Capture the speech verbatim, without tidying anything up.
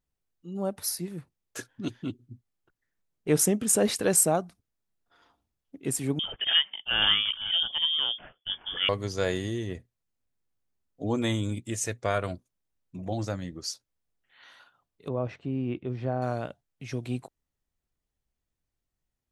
Não é possível. Eu sempre saio estressado. Esse jogo. Jogos aí unem e separam bons amigos. Eu acho que eu já joguei com